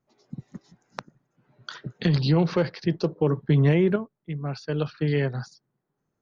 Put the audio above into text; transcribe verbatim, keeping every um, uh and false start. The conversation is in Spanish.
El guion fue escrito por Piñeyro y Marcelo Figueras.